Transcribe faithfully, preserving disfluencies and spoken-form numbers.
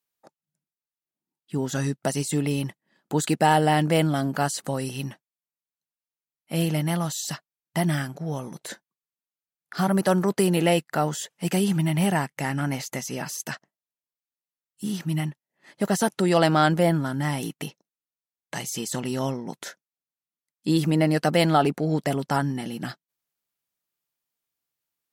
Juuso hyppäsi syliin, puski päällään Venlan kasvoihin. Eilen elossa, tänään kuollut. Harmiton rutiinileikkaus, eikä ihminen herääkään anestesiasta. Ihminen, joka sattui olemaan Venlan äiti. Tai siis oli ollut. Ihminen, jota Venla oli puhutellut Annelina.